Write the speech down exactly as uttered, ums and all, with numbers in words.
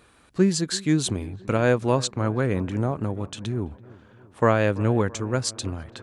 Please excuse me, but I have lost my way and do not know what to do, for I have nowhere to rest tonight.